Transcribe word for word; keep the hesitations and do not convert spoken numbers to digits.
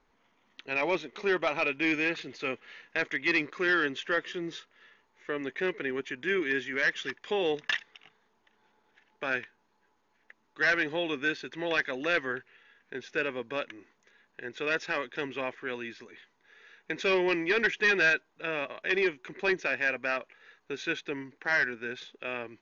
And I wasn't clear about how to do this, and so after getting clear instructions from the company, what you do is you actually pull by grabbing hold of this. It's more like a lever instead of a button, and so that's how it comes off real easily. And so when you understand that, uh, any of the complaints I had about the system prior to this, um,